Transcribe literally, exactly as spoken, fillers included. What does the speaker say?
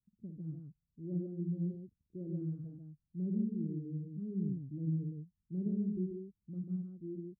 ꯁꯗꯥ ꯋꯥꯔꯜꯅꯦꯠ ꯆꯣꯂꯥꯒ ꯃꯔꯤ ꯂꯩꯅꯩ ꯍꯥꯏꯅ ꯂꯧꯅꯩ ꯃꯔꯝꯗꯤ ꯃꯍꯥꯛꯄꯨ